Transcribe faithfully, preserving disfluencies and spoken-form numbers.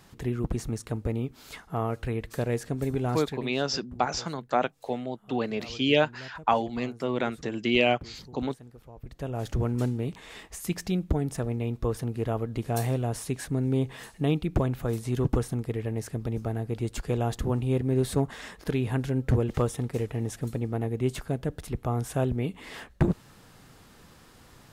three rupees Miss Company uh, trade कर रहा है. इस कंपनी भी last de comidas vas a notar cómo tu energía aumenta durante el día, cómo profit था last one month में sixteen point seven nine percent गिरावट दिखा है. लास्ट सिक्स मंथ में ninety point five zero percent के return इस company बना के दे चुका है. लास्ट वन ईयर में दोस्तों three hundred twelve percent के रिटर्न इस कंपनी बना के दे चुका था. पिछले पाँच साल में टू